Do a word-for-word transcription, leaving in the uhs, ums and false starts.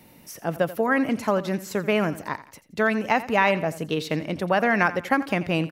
of the Foreign Intelligence Surveillance Act during the F B I investigation into whether or not the Trump campaign